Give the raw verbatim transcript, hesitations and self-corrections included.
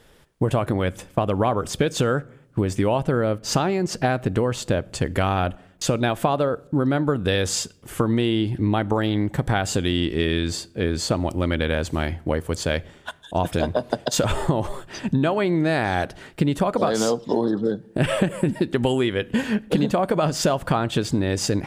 We're talking with Father Robert Spitzer, who is the author of Science at the Doorstep to God. So now, Father, remember this. For me, my brain capacity is is somewhat limited, as my wife would say often. So knowing that, can you talk about... I know, believe it. Believe it. Can you talk about self-consciousness and